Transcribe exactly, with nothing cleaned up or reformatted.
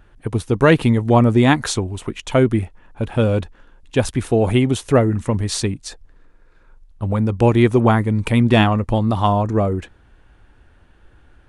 It was the breaking of one of the axles which Toby had heard just before he was thrown from his seat, and when the body of the wagon came down upon the hard road.